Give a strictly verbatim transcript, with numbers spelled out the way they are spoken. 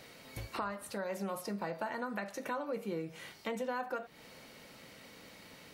Hi, it's Therese from Austin Paper and I'm back to colour with you. And today I've got